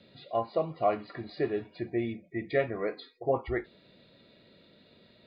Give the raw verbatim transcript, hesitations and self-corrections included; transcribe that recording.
are sometimes considered to be degenerate quadrics.